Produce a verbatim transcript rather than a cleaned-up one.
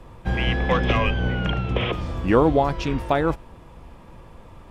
The port nose. You're watching fire.